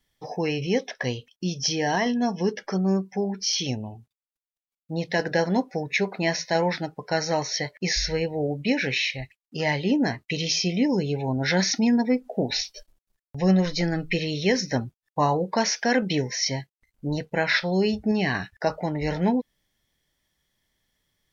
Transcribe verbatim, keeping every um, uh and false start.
сухой веткой идеально вытканную паутину. Не так давно паучок неосторожно показался из своего убежища, и Алина переселила его на жасминовый куст. Вынужденным переездом паук оскорбился. Не прошло и дня, как он вернулся